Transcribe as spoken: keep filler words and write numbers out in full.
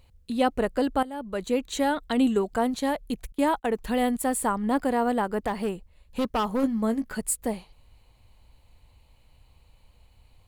या प्रकल्पाला बजेटच्या आणि लोकांच्या इतक्या अडथळ्यांचा सामना करावा लागत आहे हे पाहून मन खचतंय.